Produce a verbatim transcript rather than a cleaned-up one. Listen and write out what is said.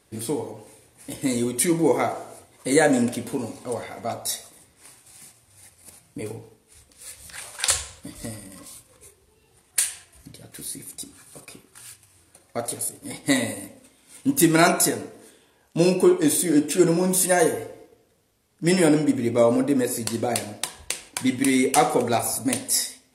so you tube ha eya mi nkipu no e wa ha but me wo two fifty. Okay. What you say? Intimrantian. Munko esu etuo no munsua ye. Minnuanom bibiri ba o mo de message ba ye. Bibiri akoblasment.